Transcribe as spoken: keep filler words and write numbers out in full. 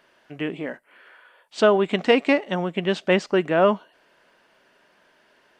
and do it here. So we can take it and we can just basically go